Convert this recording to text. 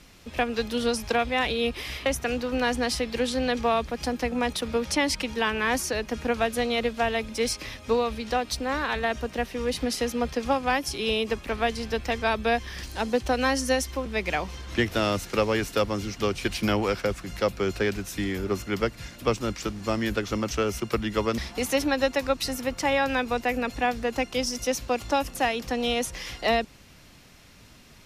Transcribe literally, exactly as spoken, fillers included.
Naprawdę dużo zdrowia i jestem dumna z naszej drużyny, bo początek meczu był ciężki dla nas. Te prowadzenie rywale gdzieś było widoczne, ale potrafiłyśmy się zmotywować i doprowadzić do tego, aby, aby to nasz zespół wygrał. Piękna sprawa jest awans już do ćwierćfinału E H F Cup tej edycji rozgrywek. Ważne przed wami także mecze superligowe. Jesteśmy do tego przyzwyczajone, bo tak naprawdę takie życie sportowca i to nie jest... E,